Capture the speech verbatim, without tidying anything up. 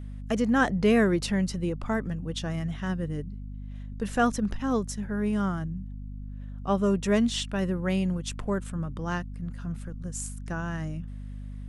I did not dare return to the apartment which I inhabited, but felt impelled to hurry on, although drenched by the rain which poured from a black and comfortless sky.